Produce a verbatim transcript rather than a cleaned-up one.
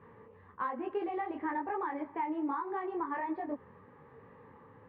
आधी केलेल्या लिखाणाप्रमाणेच त्यांनी मांग आणि महारांच्या